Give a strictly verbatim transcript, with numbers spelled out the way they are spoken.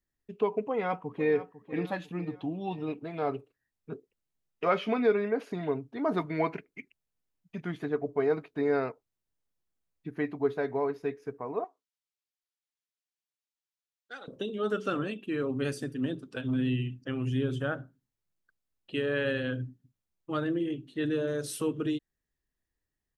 e tu acompanhar, porque ele não sai destruindo tudo, nem nada. Eu acho maneiro o anime assim, mano. Tem mais algum outro que, que tu esteja acompanhando que tenha te feito gostar igual esse aí que você falou? Cara, tem outra também que eu vi recentemente, eu terminei tem uns dias já, que é um anime que ele é sobre